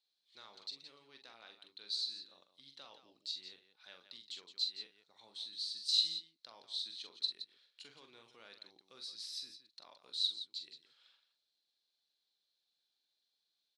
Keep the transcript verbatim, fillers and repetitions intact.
那我今天会为大家来读的是呃一到五节，还有第九节，然后是十七到十九节，最后呢会来读二十四到二十五节。